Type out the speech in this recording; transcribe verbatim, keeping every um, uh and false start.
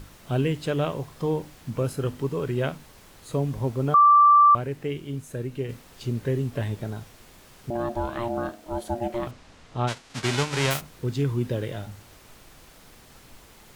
ᱟᱞᱮ ᱪᱟᱞᱟᱜ ᱚᱠᱛᱚ ᱵᱟᱥ ᱨᱟᱹᱯᱩᱫᱚᱜ ᱨᱮᱭᱟᱜ ᱥᱚᱢᱵᱷᱚᱵᱚᱱᱟ ᱵᱟᱨᱮᱛᱮ ᱤᱧ ᱥᱟᱹᱨᱤᱜᱮ ᱪᱤᱱᱛᱟᱹᱨᱤᱧ ᱛᱟᱦᱮᱸ ᱠᱟᱱᱟ। ᱱᱚᱣᱟ ᱫᱚ ᱟᱭᱢᱟ ᱚᱥᱩᱵᱤᱫᱷᱟ ᱟᱨ ᱵᱤᱞᱚᱢ ᱨᱮᱭᱟᱜ ᱚᱡᱮ ᱦᱩᱭ ᱫᱟᱲᱮᱭᱟᱜᱼᱟ।